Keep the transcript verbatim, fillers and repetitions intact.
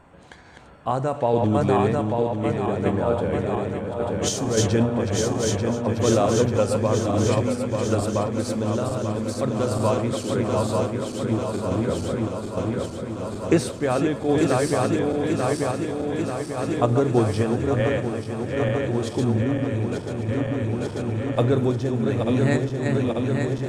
आधा पाव दूध ले आधा पाव दूध ले में आ जाएगा। सूरह जिन पढ़े, सूरह जिन अव्वल आयत दस बार दस बार बिस्मिल्लाह और दस बार ही सूरह इस प्याले को इलाही प्याले को इलाही प्याले को इलाही प्याले अगर वो जिन है तो उसको अगर वो जिन है